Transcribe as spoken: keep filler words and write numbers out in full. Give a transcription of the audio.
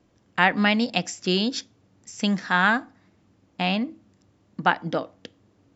Armani Exchange Singha and Bardot